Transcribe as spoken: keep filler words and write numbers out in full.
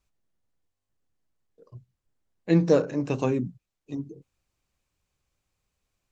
انت انت طيب. انت